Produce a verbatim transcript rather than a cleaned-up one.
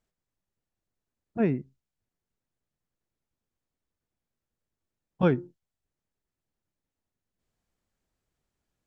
はい。はい。